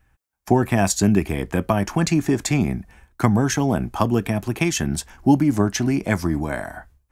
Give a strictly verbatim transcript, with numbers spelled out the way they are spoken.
Forecasts indicate that by twenty fifteen, commercial and public applications will be virtually everywhere.